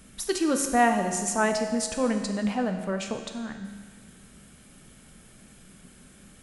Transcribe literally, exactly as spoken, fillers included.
so that he will spare her the society of Miss Torrington and Helen for a short time.